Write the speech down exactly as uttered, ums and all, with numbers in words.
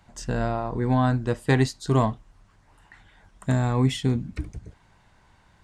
uh, we want the first row. Uh, we should